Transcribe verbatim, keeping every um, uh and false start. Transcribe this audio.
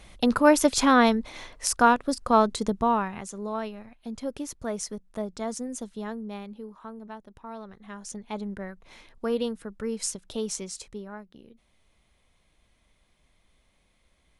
In course of time, Scott was called to the bar as a lawyer and took his place with the dozens of young men who hung about the Parliament House in Edinburgh, waiting for briefs of cases to be argued.